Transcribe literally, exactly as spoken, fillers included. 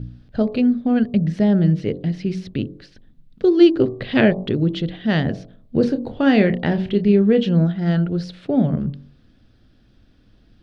Tulkinghorn examines it as he speaks. The legal character which it has was acquired after the original hand was formed.